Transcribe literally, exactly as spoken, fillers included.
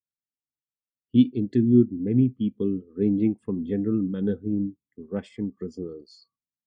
He interviewed many people ranging from General Mannerheim to Russian prisoners.